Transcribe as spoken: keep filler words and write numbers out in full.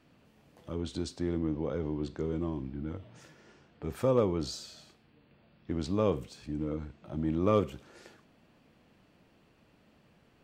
I was just dealing with whatever was going on, you know. But fella was, he was loved, you know. I mean, loved.